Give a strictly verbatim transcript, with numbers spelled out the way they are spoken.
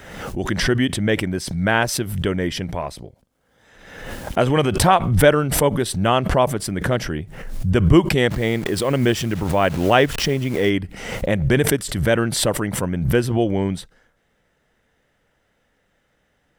will contribute to making this massive donation possible. As one of the top veteran-focused nonprofits in the country, the Boot Campaign is on a mission to provide life-changing aid and benefits to veterans suffering from invisible wounds